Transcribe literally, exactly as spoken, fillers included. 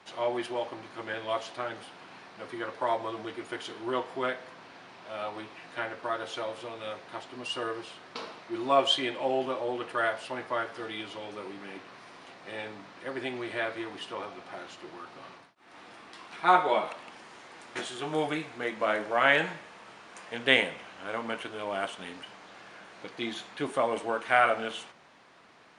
It's always welcome to come in. Lots of times, you know, if you got a problem with them, we can fix it real quick. Uh, we kind of pride ourselves on uh, customer service. We love seeing older, older traps, twenty-five, thirty years old that we made. And everything we have here, we still have the parts to work on. Hardwater. This is a movie made by Ryan and Dan. I don't mention their last names. But these two fellows work hard on this.